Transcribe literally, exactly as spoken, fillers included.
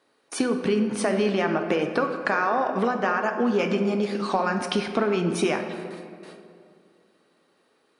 Cilj princa Vilijama petog kao vladara Ujedinjenih holandskih provincija.